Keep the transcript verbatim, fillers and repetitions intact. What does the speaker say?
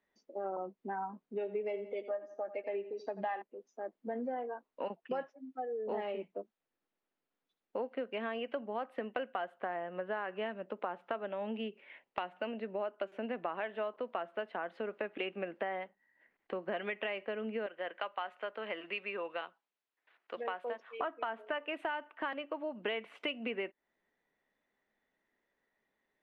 अ, अपना जो भी वेजिटेबल्स सौटे करी थी सब डाल के एक साथ बन जाएगा। ओके, बहुत सिंपल है ओके। ये तो। Okay, okay. हाँ, ये तो बहुत सिंपल पास्ता है, मज़ा आ गया, मैं तो पास्ता बनाऊँगी। पास्ता मुझे बहुत पसंद है, बाहर जाओ तो पास्ता चार सौ रुपए प्लेट मिलता है, तो घर में ट्राई करूँगी और घर का पास्ता तो हेल्दी भी होगा। तो बिल्कुल पास्ता और पास्ता के साथ खाने को वो ब्रेड स्टिक भी देते